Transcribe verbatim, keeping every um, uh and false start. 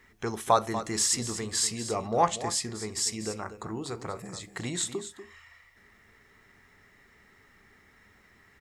pelo fato dele ter sido vencido, a morte ter sido vencida na cruz através de Cristo.